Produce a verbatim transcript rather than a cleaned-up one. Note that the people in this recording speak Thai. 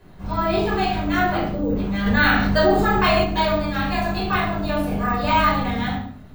เฮ้ยทำไมทำหน้าเหมือนอู่อย่างนั้นน่ะแต่ทุกคนไปเต็มเลยนะแกจะไม่ไปคนเดียวเสียดายแย่เลยนะ